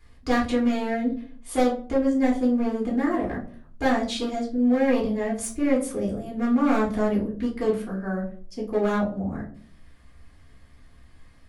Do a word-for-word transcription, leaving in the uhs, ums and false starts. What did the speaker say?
Doctor Mayerne said there was nothing really the matter, but she has been worried and out of spirits lately, and Mamma thought it would be good for her to go out more.